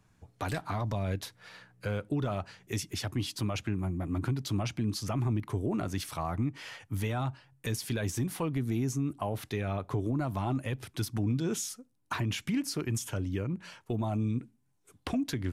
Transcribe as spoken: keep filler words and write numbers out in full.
bei der Arbeit. Äh, oder ich, ich habe mich zum Beispiel, man, man könnte zum Beispiel im Zusammenhang mit Corona sich fragen, wäre es vielleicht sinnvoll gewesen, auf der Corona-Warn-App des Bundes ein Spiel zu installieren, wo man Punkte gewinnt.